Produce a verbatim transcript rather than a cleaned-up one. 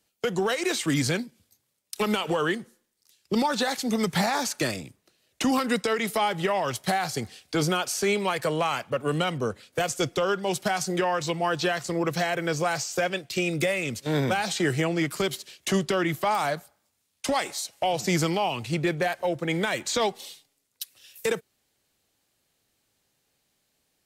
The greatest reason I'm not worried, Lamar Jackson from the pass game. two hundred thirty-five yards passing does not seem like a lot, but remember, that's the third most passing yards Lamar Jackson would have had in his last seventeen games. Mm. Last year, he only eclipsed two thirty-five twice all season long. He did that opening night. So it